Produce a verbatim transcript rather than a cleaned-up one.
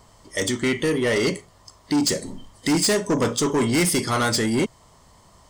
Educator या एक teacher. Teacher को बच्चों को ये सिखाना चाहिए